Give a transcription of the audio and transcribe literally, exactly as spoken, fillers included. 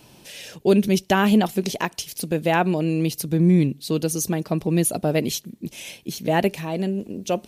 Und mich dahin auch wirklich aktiv zu bewerben und mich zu bemühen. So, das ist mein Kompromiss. Aber wenn ich, ich werde keinen Job